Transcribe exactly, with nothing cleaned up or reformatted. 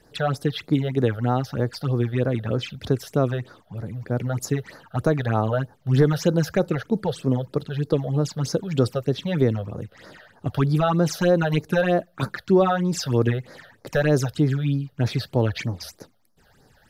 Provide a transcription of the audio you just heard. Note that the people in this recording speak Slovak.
částečky někde v nás a jak z toho vyvěrají další představy o reinkarnaci a tak dále. Můžeme se dneska trošku posunout, protože tomuhle jsme se už dostatečně věnovali. A podíváme se na některé aktuální svody, které zatěžují naši společnost.